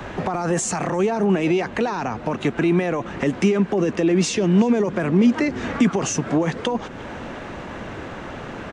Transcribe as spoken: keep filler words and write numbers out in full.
Para desarrollar una idea clara, porque primero el tiempo de televisión no me lo permite y por supuesto